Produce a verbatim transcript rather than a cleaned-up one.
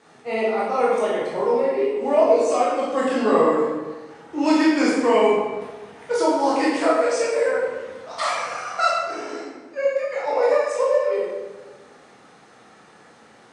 And I thought it was like a turtle maybe. We're on the side of the freaking road. Look at this, bro. There's a walking catfish in there.